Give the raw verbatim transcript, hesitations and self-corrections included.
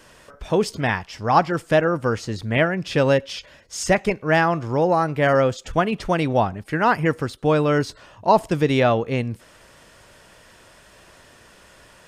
Post-match, Roger Federer versus Marin Cilic, second round Roland Garros twenty twenty-one. If you're not here for spoilers, off the video in